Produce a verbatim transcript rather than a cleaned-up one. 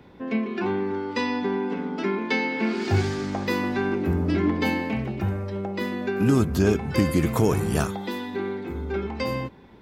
Ludde bygger koja.